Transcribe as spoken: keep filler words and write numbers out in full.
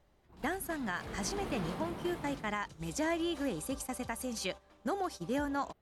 ランさんが初めて日本球界からメジャーリーグへ移籍させた選手、野茂英雄の